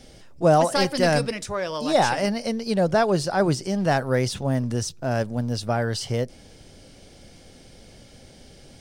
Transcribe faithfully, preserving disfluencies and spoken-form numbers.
Well, aside it, from the uh, gubernatorial election. Yeah, and, and you know, that was I was in that race when this uh, when this virus hit.